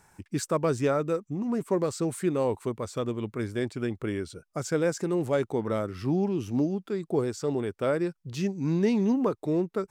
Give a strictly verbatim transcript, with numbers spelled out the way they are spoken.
está baseada numa informação final que foi passada pelo presidente da empresa. A Celesc não vai cobrar juros, multa e correção monetária de nenhuma conta